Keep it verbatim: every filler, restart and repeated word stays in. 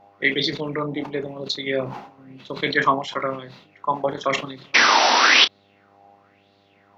এই বেশি phone tone টিপলে তোমার হচ্ছে গিয়া চোখের যে সমস্যাটা হয়, কম বয়সে চশমা নিতে